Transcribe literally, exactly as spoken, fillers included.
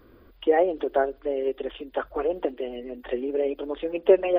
que hay en total de trescientos cuarenta entre, entre libre y promoción interna, y